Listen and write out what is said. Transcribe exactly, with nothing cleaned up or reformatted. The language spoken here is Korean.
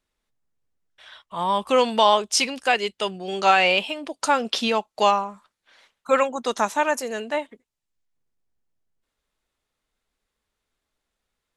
아, 그럼 막 지금까지 있던 뭔가의 행복한 기억과 그런 것도 다 사라지는데?